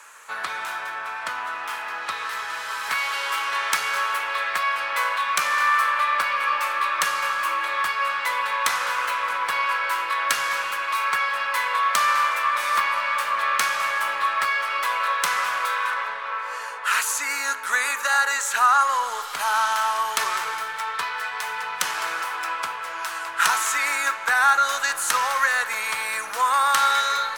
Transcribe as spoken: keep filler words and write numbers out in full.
Hollow of power. I see a battle that's already won.